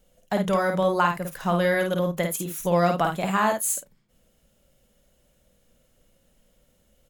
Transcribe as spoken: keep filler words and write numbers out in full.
adorable lack of color little ditty floral bucket hats.